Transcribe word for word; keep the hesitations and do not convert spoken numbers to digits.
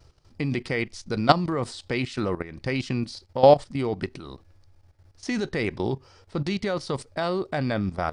indicates the number of spatial orientations of the orbital. See the table for details of L and M values.